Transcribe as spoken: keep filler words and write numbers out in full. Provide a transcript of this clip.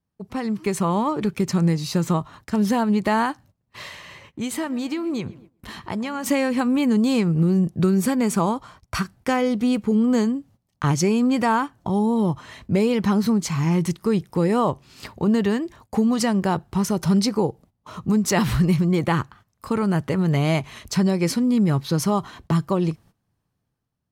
오팔님께서 이렇게 전해주셔서 감사합니다. 이삼이육님 안녕하세요 현민우님. 논, 논산에서 닭갈비 볶는 아재입니다. 오, 매일 방송 잘 듣고 있고요. 오늘은 고무장갑 벗어 던지고 문자 보냅니다. 코로나 때문에 저녁에 손님이 없어서 막걸리